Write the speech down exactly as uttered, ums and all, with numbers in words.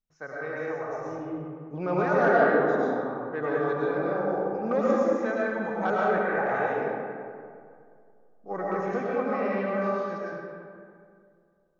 cerveza o así, pues me voy a dar el gusto, pero de nuevo, no sé si sea como tal recaer, porque estoy con ellos, estoy,